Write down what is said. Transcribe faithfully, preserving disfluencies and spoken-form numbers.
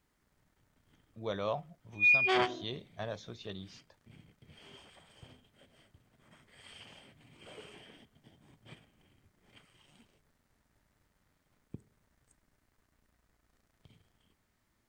Ou alors, vous simplifiez à la socialiste.